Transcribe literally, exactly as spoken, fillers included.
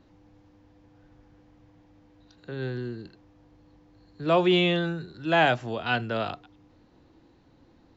Uh, Loving Life and